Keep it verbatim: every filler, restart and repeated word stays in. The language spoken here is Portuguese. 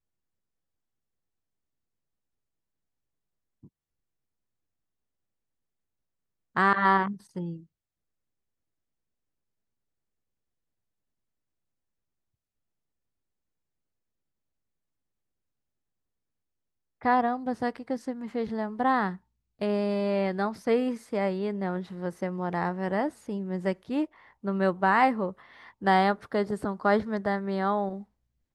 Ah, sim. Caramba, sabe o que que você me fez lembrar? É, não sei se aí, né, onde você morava era assim, mas aqui no meu bairro, na época de São Cosme e Damião.